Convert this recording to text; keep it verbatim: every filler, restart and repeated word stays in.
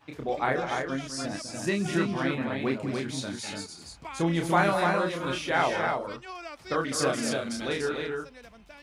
Irish scent zings your brain and awakens your senses. So when you finally emerge from the shower, thirty-seven minutes later,